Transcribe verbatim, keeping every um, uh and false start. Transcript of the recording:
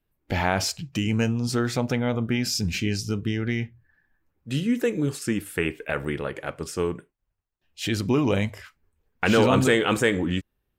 past demons or something are the beasts and she's the beauty. Do you think we'll see Faith every like episode? She's a blue link. I know. She's I'm saying. The... I'm saying. You,